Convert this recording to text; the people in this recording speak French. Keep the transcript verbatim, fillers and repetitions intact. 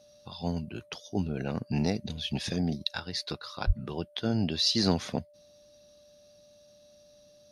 Parent de Tromelin naît dans une famille aristocrate bretonne de six enfants.